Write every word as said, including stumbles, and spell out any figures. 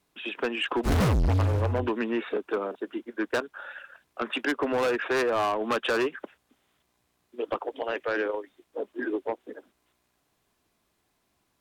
suspendre jusqu'au bout pour vraiment dominer cette, cette équipe de Cannes. Un petit peu comme on l'avait fait à, au match aller. Mais par contre, on n'avait pas réussi non plus, je pense.